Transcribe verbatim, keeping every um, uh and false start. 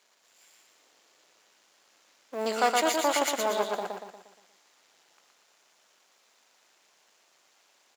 Не хочу слушать музыку.